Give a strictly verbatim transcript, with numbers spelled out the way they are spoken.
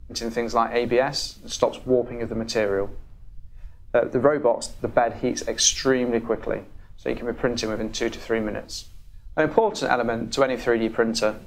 in things like A B S, and stops warping of the material. Uh, the robots, the bed heats extremely quickly, so you can be printing within two to three minutes. An important element to any three D printer